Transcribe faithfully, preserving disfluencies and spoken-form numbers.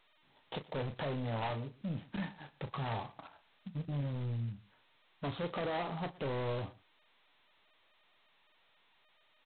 結構痛い目を遭うとか、うん、まあ、それからあと